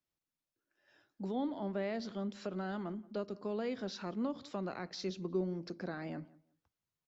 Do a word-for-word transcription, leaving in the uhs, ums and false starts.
Guon oanwêzigend fernamen dat de kollega's har nocht fan de aksjes begûnen te krijen.